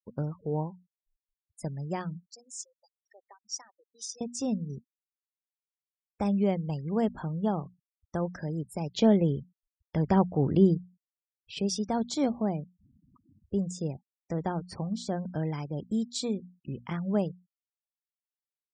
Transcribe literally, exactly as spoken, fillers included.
而活，怎么样珍惜每一个当下的一些建议。但愿每一位朋友都可以在这里得到鼓励，学习到智慧，并且得到从神而来的医治与安慰。